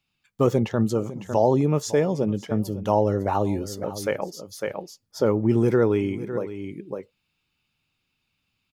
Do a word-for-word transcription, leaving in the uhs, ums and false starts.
both in terms of volume of sales and in terms of dollar values of sales of sales. So we literally, literally like, like